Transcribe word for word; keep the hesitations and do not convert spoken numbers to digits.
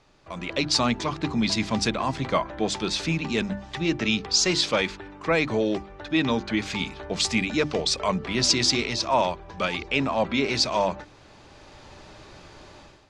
Aan die uitsaai klagtekommissie van Suid-Afrika, posbus vier een twee drie ses vyf Craig Hall twee nul twee vier of stuur die e-pos aan B C C S A by N A B S A